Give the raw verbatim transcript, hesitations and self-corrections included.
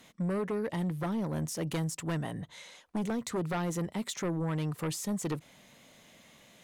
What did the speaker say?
murder and violence against women. We'd like to advise an extra warning for sensitive